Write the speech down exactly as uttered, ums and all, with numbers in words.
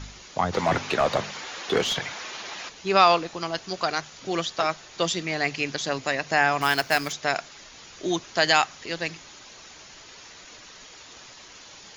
maitomarkkinoita työssäni. Kiva oli, kun olet mukana. Kuulostaa tosi mielenkiintoiselta ja tämä on aina tämmöistä uutta ja jotenkin